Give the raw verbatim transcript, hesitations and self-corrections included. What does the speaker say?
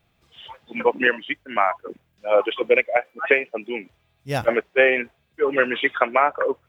om wat meer muziek te maken. Uh, dus dat ben ik eigenlijk meteen gaan doen. Ja. Ik ben meteen veel meer muziek gaan maken, ook